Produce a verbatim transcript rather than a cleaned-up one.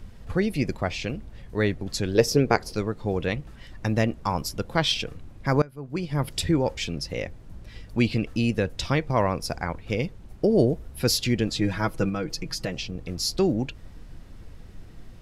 preview the question, we're able to listen back to the recording and then answer the question. However, we have two options here. We can either type our answer out here, or for students who have the Mote extension installed,